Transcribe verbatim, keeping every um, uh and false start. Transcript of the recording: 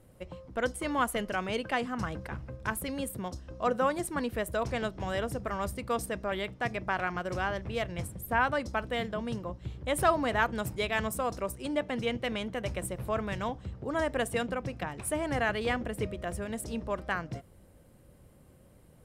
próximo a Centroamérica y Jamaica. Asimismo, Ordóñez manifestó que en los modelos de pronóstico se proyecta que para la madrugada del viernes, sábado y parte del domingo, esa humedad nos llega a nosotros independientemente de que se forme o no una depresión tropical. Se generarían precipitaciones importantes.